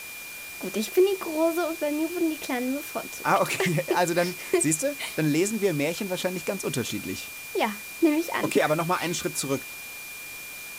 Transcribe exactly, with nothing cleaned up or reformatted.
Gut, ich bin die Große und bei mir wurden die Kleinen bevorzugt. Ah, okay. Also dann, siehst du, dann lesen wir Märchen wahrscheinlich ganz unterschiedlich. Ja, nehme ich an. Okay, aber nochmal einen Schritt zurück.